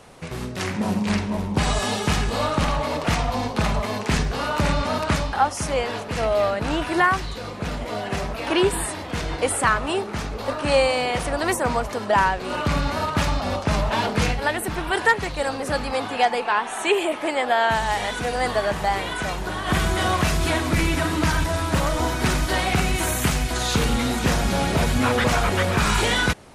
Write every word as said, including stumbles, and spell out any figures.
Ho scelto Nicola, Chris e Sami perché secondo me sono molto bravi. La cosa più importante è che non mi sono dimenticata i passi e quindi è andata, secondo me è andata bene, insomma.